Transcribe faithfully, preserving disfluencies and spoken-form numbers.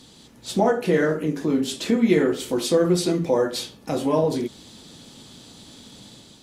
SmartCare includes two years for service and parts, as well as a